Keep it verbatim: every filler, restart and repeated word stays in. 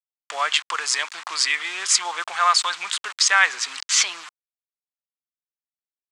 pode, por exemplo, inclusive, se envolver com relações muito superficiais, assim. Sim.